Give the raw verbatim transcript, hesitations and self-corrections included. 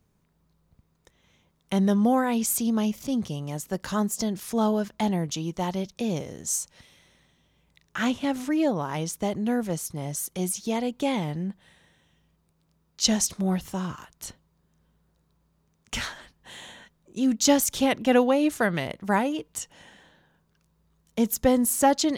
And the more I see my thinking as the constant flow of energy that it is, I have realized that nervousness is yet again just more thought. God, you just can't get away from it, right? It's been such an